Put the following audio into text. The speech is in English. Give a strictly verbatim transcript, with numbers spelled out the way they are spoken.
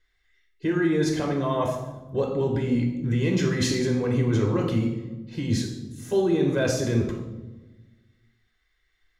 Here he is coming off what will be the injury season when he was a rookie. He's fully invested in the